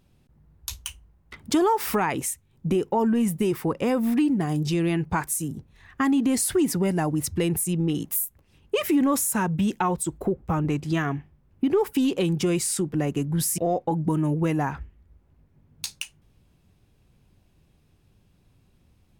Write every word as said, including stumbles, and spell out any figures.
Jollof rice dey always dey for every Nigerian party and e dey sweet wella with plenty meat. If you no sabi how to cook pounded yam, you no fit enjoy soup like egusi or ogbono wella.